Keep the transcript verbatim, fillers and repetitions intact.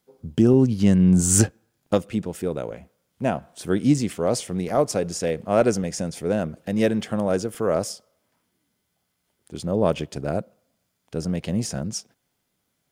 billions of people feel that way. Now, it's very easy for us from the outside to say, oh, that doesn't make sense for them, and yet internalize it for us. There's no logic to that. Doesn't make any sense.